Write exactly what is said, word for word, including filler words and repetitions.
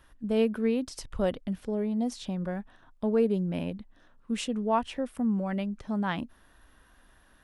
They agreed to put in Florina's chamber a waiting maid, who should watch her from morning till night.